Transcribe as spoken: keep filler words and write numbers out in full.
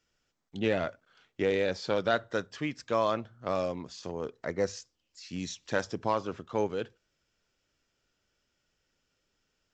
Yeah, yeah, yeah. So that the tweet's gone. Um, so I guess he's tested positive for COVID.